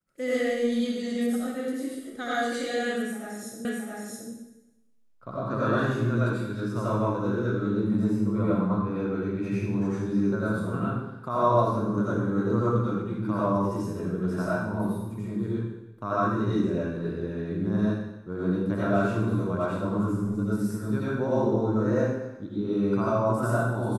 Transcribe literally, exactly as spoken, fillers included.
Ee, yiyebileceğimiz aperatif tarzı şeyler mi istersin? Ne istersin? Kanka ben şimdi açıkçası sabahları böyle güneşin uyanmak ve böyle güneşin doğuşunu izledikten sonra kahvaltımda tabii böyle dört dörtlük bir kahvaltı isterim. Böyle serpme olsun. Çünkü tatildeyiz yani. Ee, güne böyle telaşımız yok. Başlama hızımızda bir sıkıntı yok. Bol bol böyle e, kahvaltı serpme olsun.